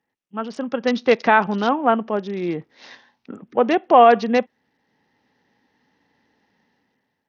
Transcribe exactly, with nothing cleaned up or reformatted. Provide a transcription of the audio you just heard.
Mas você não pretende ter carro, não? Lá não pode ir. Poder pode, né?